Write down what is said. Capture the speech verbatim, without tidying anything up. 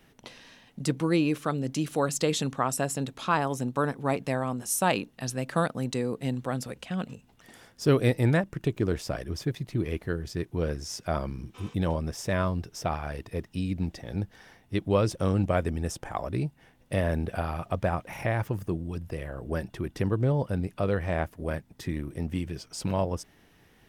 debris from the deforestation process into piles and burn it right there on the site, as they currently do in Brunswick County. So in, in that particular site, it was fifty-two acres. It was, um, you know, on the Sound side at Edenton. It was owned by the municipality, and uh, about half of the wood there went to a timber mill, and the other half went to Enviva's smallest